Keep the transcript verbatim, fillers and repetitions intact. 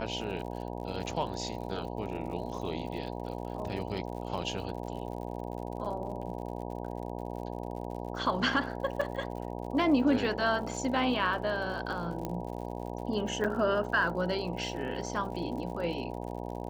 它是呃创新的或者融合一点的，它就会好吃很多。哦，好吧。那你会觉得西班牙的嗯饮食和法国的饮食相比，你会